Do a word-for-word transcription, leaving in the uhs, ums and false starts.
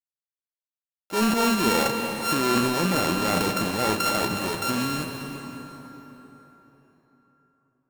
观光者是罗马尼亚的主要产业之一。